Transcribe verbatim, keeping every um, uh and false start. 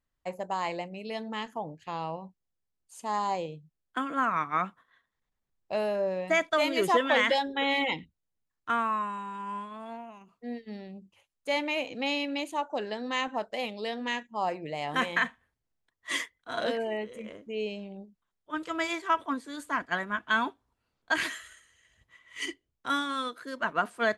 สบายๆและไม่เรื่องมากของเขาใช่เอาเหรอเออเจ๊ตรงอเจ้ไม่ยู่ใช่ไหมชอบคนเรื่องมากอ๋ออืมเจ้ไม่ไม่ไม่ชอบคนเรื่องมากเพราะตัวเองเรื่องมากพออยู่แล้วไงโอเออเคจริงอ้วนก็ไม่ได้ชอบคนซื่อสัตย์อะไรมากเอ้า เออคือแบบว่าเฟ i ร์